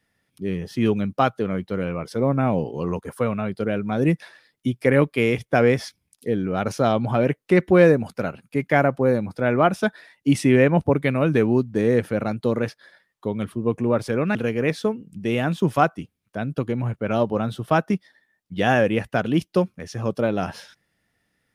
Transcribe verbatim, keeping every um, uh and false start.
eh, sido un empate, una victoria del Barcelona o, o lo que fue una victoria del Madrid. Y creo que esta vez el Barça, vamos a ver qué puede demostrar, qué cara puede demostrar el Barça, y si vemos, ¿por qué no?, el debut de Ferran Torres con el F C Barcelona, el regreso de Ansu Fati, tanto que hemos esperado por Ansu Fati, ya debería estar listo. Esa es otra de las